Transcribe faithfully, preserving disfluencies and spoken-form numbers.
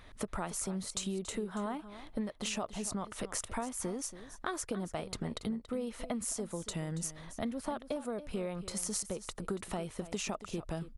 the price seems to you too high, and that the shop has not fixed prices, ask an abatement in brief and civil terms, and without ever appearing to suspect the good faith of the shopkeeper.